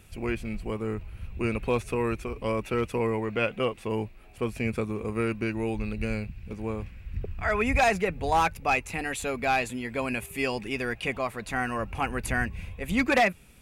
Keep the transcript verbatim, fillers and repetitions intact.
situations, whether we're in the plus ter uh, territory or we're backed up. So special teams has a, a very big role in the game as well. All right, well, you guys get blocked by ten or so guys when you're going to field either a kickoff return or a punt return. If you could have